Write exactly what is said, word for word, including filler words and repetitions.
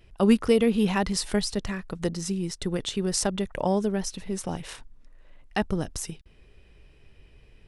A week later he had his first attack of the disease to which he was subject all the rest of his life, epilepsy.